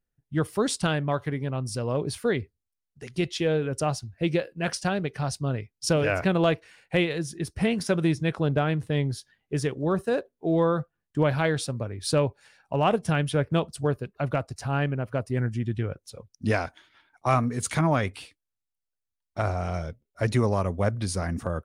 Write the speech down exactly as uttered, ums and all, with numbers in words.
Your first time marketing it on Zillow is free. They get you. That's awesome. Hey, get, next time it costs money. So yeah. it's kind of like, hey, is, is paying some of these nickel and dime things, is it worth it? Or do I hire somebody? So a lot of times you're like, nope, it's worth it. I've got the time and I've got the energy to do it. So yeah, um, it's kind of like, uh, I do a lot of web design for our